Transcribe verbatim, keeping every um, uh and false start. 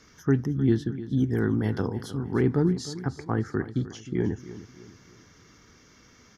For the use of either medals or ribbons, apply for each uniform.